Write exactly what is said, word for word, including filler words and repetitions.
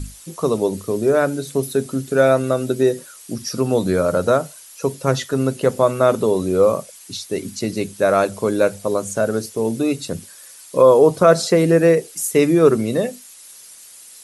Çok kalabalık oluyor hem de sosyo-kültürel anlamda bir uçurum oluyor arada. Çok taşkınlık yapanlar da oluyor. İşte içecekler, alkoller falan serbest olduğu için. O, o tarz şeyleri seviyorum yine.